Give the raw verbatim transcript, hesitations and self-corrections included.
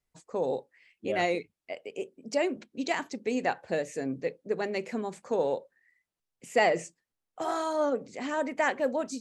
court. You yeah. know, it, don't you don't have to be that person that, that when they come off court says, oh, how did that go? What did